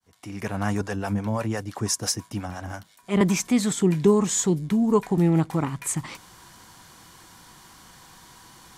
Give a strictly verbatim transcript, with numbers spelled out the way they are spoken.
Il granaio della memoria di questa settimana era disteso sul dorso duro come una corazza.